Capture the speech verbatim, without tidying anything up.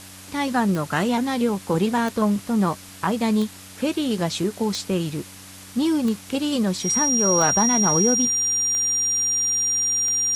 台湾のガイアナ領コリバートンとの間にフェリーが就航している。ニューニッケリーの主産業はバナナ及び